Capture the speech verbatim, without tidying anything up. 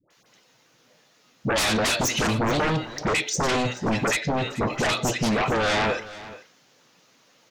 Man ernährt sich von Würmern, Krebsen, Insekten und pflanzlichen Materialien.